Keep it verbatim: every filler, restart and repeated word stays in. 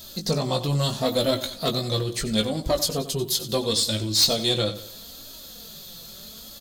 Իտրամադունը հագարակ ակնկալություններում բարձրացուց դոգոստներու սագերը։